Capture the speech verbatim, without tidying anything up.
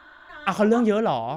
อ้าวเขาเรื่องเยอะเหรอ